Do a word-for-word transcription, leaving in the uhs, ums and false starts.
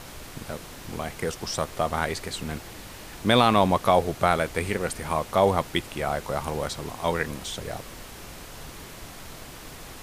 Ja mulla ehkä joskus saattaa vähän iskeä sellainen melanooma kauhu päälle, ettei hirveästi kauhean pitkiä aikoja haluaisi olla auringossa. Ja